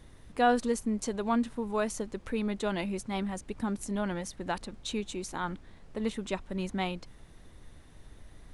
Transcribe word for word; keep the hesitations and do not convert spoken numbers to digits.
Girls listened to the wonderful voice of the prima donna whose name has become synonymous with that of Choo-Choo-san, the little Japanese maid.